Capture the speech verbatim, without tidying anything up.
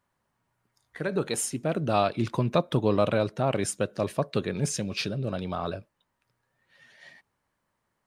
Credo che si perda il contatto con la realtà rispetto al fatto che noi stiamo uccidendo un animale.